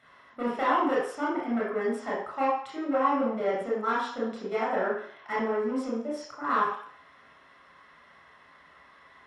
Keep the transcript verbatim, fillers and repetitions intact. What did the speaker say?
We found that some immigrants had caulked two wagon beds and lashed them together and were using this craft